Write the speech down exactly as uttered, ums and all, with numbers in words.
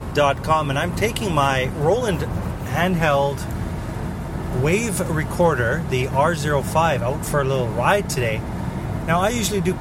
dot com, and I'm taking my Roland handheld wave recorder, the R zero five, out for a little ride today. Now, I usually do